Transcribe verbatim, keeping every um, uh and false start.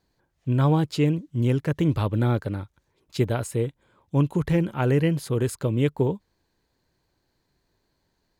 ᱱᱟᱣᱟ ᱪᱮᱱ ᱧᱮᱞ ᱠᱟᱛᱮᱧ ᱵᱷᱟᱵᱽᱱᱟ ᱟᱠᱟᱱᱟ ᱪᱮᱫᱟᱜ ᱥᱮ ᱩᱱᱠᱩ ᱴᱷᱮᱱ ᱟᱞᱮᱨᱮᱱ ᱥᱚᱨᱮᱥ ᱠᱟᱹᱢᱤᱭᱟᱹ ᱠᱚ